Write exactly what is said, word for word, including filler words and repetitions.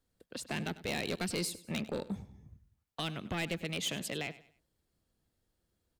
stand-upia, joka siis niin kuin, on by definition sille